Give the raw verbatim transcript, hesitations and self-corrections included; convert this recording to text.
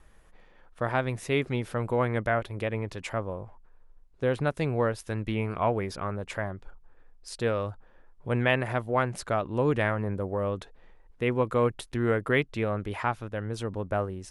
for having saved me from going about and getting into trouble. There is nothing worse than being always on the tramp. Still, when men have once got low down in the world, they will go through a great deal on behalf of their miserable bellies,